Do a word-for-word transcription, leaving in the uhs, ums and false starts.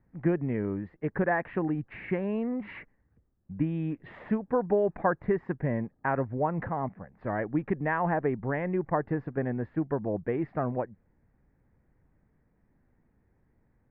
good news. It could actually change the Super Bowl participant out of one conference, all right? We could now have a brand new participant in the Super Bowl based on what